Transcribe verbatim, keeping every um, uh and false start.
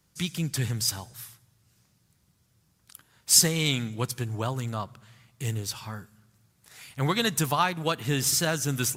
speaking to himself, saying what's been welling up in his heart. And we're going to divide what he says in this